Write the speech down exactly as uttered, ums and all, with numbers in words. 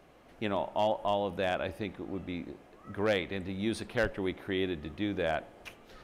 you know, all, all of that, I think it would be great. And to use a character we created to do that,